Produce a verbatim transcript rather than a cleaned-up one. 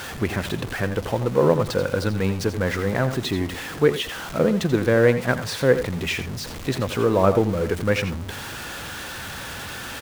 We have to depend upon the barometer as a means of measuring altitude, which, owing to the varying atmospheric conditions, is not a reliable mode of measurement.